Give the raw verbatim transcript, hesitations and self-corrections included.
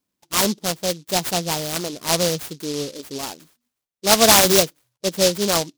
I'm perfect just as I am, and all there is to do is love. Love what I already is. Because, you know,